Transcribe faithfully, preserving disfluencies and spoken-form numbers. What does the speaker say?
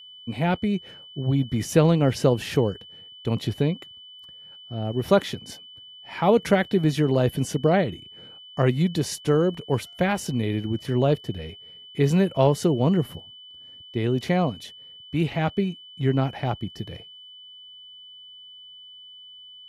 and happy, we'd be selling ourselves short, don't you think? Uh, reflections. How attractive is your life in sobriety? Are you disturbed or fascinated with your life today? Isn't it also wonderful? Daily challenge. Be happy you're not happy today.